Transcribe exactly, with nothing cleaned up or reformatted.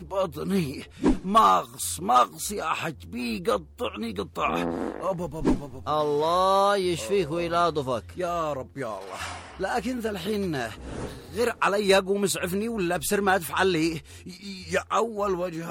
بطني، مغص مغص يا حجبي، قطعني قطع. أب أب أب أب. الله يشفيك ويلاطفك يا رب يا الله. لكن ذا الحين غير علي قوم اسعفني ولا بسر ما تفعل لي يا أول وجه